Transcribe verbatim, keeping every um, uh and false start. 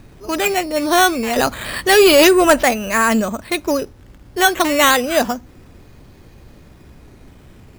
กูได้เงินเดือนเพิ่มอย่างเงี้ยแล้วแล้วอยู่ให้กูมาแต่งงานเหรอให้กูเลิกทำงานนี่เหรอ